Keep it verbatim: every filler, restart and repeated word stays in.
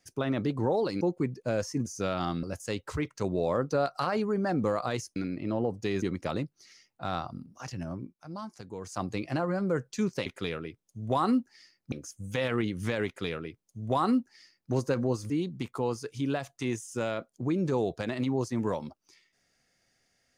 playing a big role in spoke with uh, since um, let's say crypto world. Uh, I remember I spent in all of this, Michele, um, I don't know, a month ago or something, and I remember two things clearly. One, things very very clearly. One was that was V because he left his uh, window open and he was in Rome.